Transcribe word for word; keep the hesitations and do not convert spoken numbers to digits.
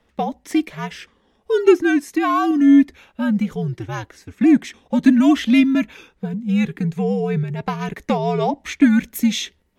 Batzig hast. Und es nützt dir auch nichts, wenn dich unterwegs verflügst. Oder noch schlimmer, wenn irgendwo in einem Bergtal abstürzt.